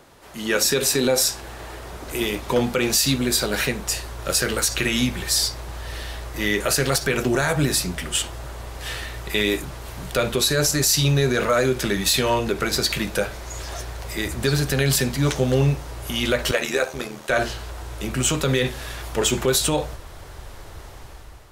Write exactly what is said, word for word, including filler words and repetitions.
y hacérselas eh, comprensibles a la gente, hacerlas creíbles, eh, hacerlas perdurables incluso. Eh, tanto seas de cine, de radio, de televisión, de prensa escrita, eh, debes de tener el sentido común y la claridad mental, incluso también, por supuesto,